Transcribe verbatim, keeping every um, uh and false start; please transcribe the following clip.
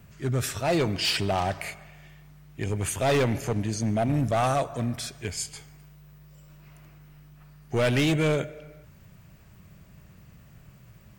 Ihr Befreiungsschlag, ihre Befreiung von diesem Mann war und ist. Wo er lebe,